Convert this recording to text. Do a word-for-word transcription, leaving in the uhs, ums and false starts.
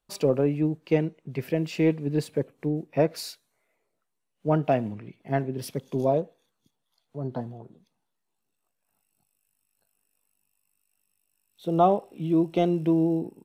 first order you can differentiate with respect to x one time only and with respect to y one time only. So now you can do